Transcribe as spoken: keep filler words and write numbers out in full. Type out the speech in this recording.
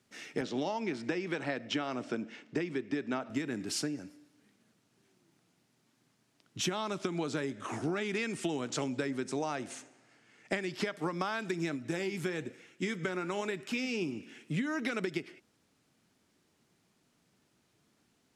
As long as David had Jonathan, David did not get into sin. Jonathan was a great influence on David's life. And he kept reminding him, David, you've been anointed king. You're going to be king.